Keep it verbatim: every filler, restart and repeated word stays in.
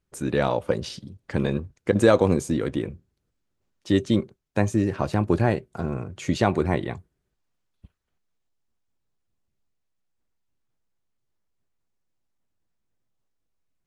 资料分析，可能跟资料工程师有点接近，但是好像不太，嗯、呃，取向不太一样。